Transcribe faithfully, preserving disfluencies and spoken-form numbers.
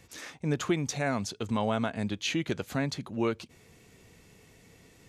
In the twin towns of Moama and Echuca, the frantic work